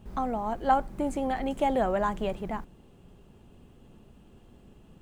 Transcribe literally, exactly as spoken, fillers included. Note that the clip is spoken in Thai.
เอาเหรอแล้วจริงๆนะอันนี้แกเหลือเวลากี่อาทิตย์อะ